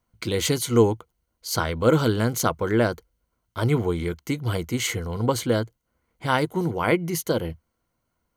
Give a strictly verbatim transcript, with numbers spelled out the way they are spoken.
कितलेशेच लोक सायबर हल्ल्यांत सांपडल्यात आनी वैयक्तीक म्हायती शेणोवन बसल्यात हें आयकून वायट दिसता रे.